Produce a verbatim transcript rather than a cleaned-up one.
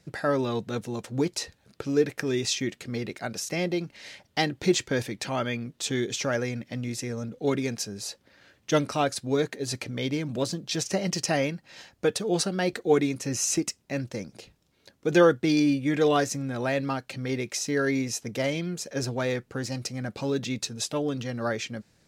unparalleled level of wit, politically astute comedic understanding, and pitch-perfect timing to Australian and New Zealand audiences. John Clarke's work as a comedian wasn't just to entertain, but to also make audiences sit and think. Whether it be utilising the landmark comedic series The Games as a way of presenting an apology to the stolen generation of